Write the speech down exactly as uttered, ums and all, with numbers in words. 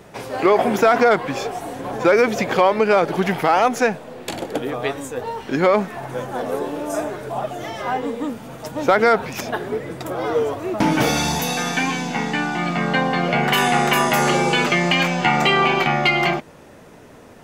Schau, komm, sag etwas. Sag etwas in die Kamera, du kommst im Fernsehen. Ja. Sag etwas.